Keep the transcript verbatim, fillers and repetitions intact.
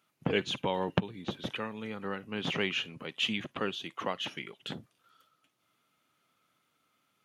Pittsboro Police is currently under administration by Chief Percy Crutchfield.